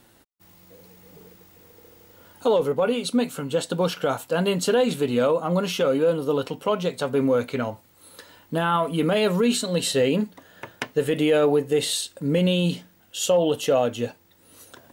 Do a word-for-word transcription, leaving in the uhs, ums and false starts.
Hello everybody, it's Mick from Jester Bushcraft, and in today's video I'm going to show you another little project I've been working on. Now, you may have recently seen the video with this mini solar charger.